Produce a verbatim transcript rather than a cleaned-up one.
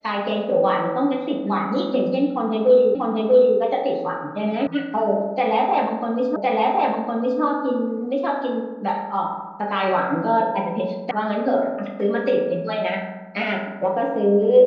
กายเกณฑ์ตัววันต้องเป็นสิบวันนี่อย่างเช่นคนเทนบุรีคนเทนบุรีก็จะติดหวานใช่ไหมเออแต่แล้วแต่บางคนไม่ชอบแต่แล้วแต่บางคนไม่ชอบกินไม่ชอบกินแบบออกสไตล์หวานก็อาจจะเผ็ดแต่ว่างั้นเถอะซื้อมาติดไปด้วยนะอ่าแล้วก็ซื้อ